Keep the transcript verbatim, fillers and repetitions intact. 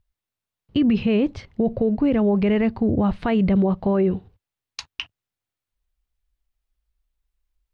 E B H gũkũngũĩra wongerereku wa faida mwaka ũyũ.